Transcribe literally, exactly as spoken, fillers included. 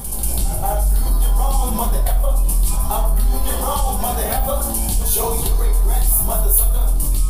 Show your regrets, mother sucker.